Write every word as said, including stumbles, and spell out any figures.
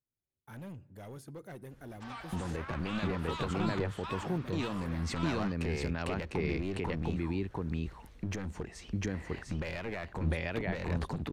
A nan ga wasu baƙaƙen alamun donde también había donde fotos, también había fotos juntos y donde mencionaba, y donde mencionaba que, que quería convivir, convivir con mi hijo. Yo enfurecí, yo enfurecí. Verga, con verga, verga con, con tu